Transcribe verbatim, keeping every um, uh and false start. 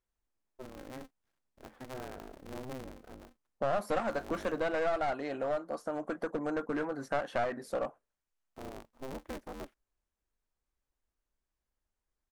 ايه حاجة يوميا انا. اه الصراحة ده الكشري ده لا يعلى عليه، اللي هو انت اصلا ممكن تاكل منه كل يوم ما تزهقش عادي الصراحة. اه هو ممكن يتعمل